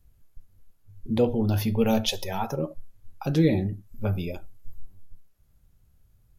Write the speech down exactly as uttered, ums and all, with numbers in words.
Dopo una figuraccia a teatro, Adrienne va via.